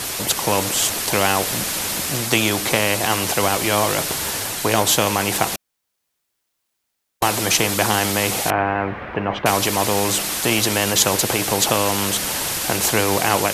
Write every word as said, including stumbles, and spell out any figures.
clubs throughout the U K and throughout Europe. We also manufacture the machine behind me, uh, the nostalgia models. These are mainly sold to people's homes and through outlets.